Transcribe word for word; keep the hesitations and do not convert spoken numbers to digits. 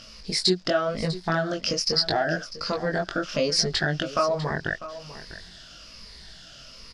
He stooped down and fondly kissed his daughter, covered up her face, and turned to follow Margaret.